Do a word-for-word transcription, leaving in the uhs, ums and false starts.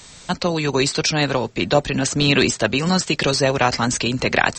NATO u jugoistočnoj Evropi, doprinos miru i stabilnosti kroz euroatlantske integracije.